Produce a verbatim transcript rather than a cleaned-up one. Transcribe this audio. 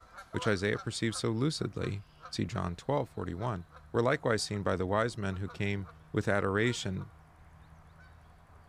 which Isaiah perceived so lucidly, see John twelve forty-one, were likewise seen by the wise men who came with adoration